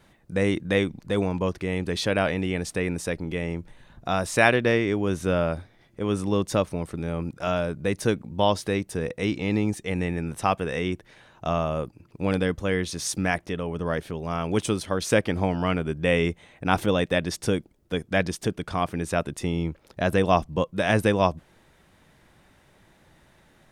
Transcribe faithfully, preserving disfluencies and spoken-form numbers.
They they they won both games. They shut out Indiana State in the second game. Uh, Saturday it was uh it was a little tough one for them. Uh, they took Ball State to eight innings, and then in the top of the eighth, uh, one of their players just smacked it over the right field line, which was her second home run of the day. And I feel like that just took the that just took the confidence out the team as they lost as they lost.